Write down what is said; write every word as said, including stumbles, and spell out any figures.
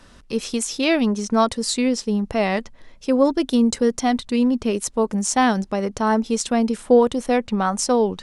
If his hearing is not too seriously impaired, he will begin to attempt to imitate spoken sounds by the time he is twenty-four to thirty months old.